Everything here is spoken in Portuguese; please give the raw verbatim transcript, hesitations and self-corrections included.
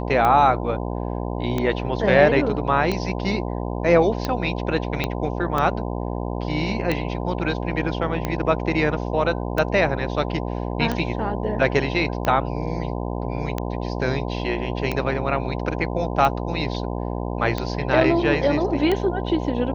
ter água e atmosfera Sério? e tudo mais, e que é oficialmente praticamente confirmado que a gente encontrou as primeiras formas de vida bacteriana fora da Terra, né? Só que, enfim, Passada. daquele jeito, tá muito, muito distante, e a gente ainda vai demorar muito para ter contato com isso. Mas os sinais eu não, já existem. Eu não vi essa notícia, juro